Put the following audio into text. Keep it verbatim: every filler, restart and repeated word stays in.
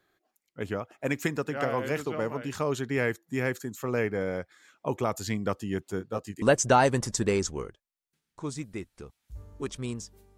Weet je wel? En ik vind dat ik ja, daar ook recht op heb. Want die gozer die heeft, die heeft in het verleden ook laten zien dat hij het... Uh, dat hij het... Let's dive into today's word. Cosiddetto. Which means